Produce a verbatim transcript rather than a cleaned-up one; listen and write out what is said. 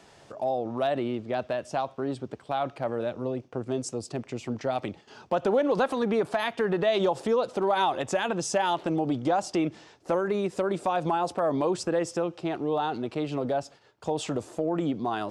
Already, you've got that south breeze with the cloud cover that really prevents those temperatures from dropping. But the wind will definitely be a factor today. You'll feel it throughout. It's out of the south and will be gusting thirty, thirty-five miles per hour most of the day. Still can't rule out an occasional gust closer to forty miles.